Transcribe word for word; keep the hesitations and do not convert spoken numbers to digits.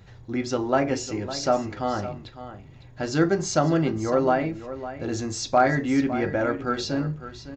leaves a legacy of some kind. Has there been someone in your life that has inspired you to be a better person?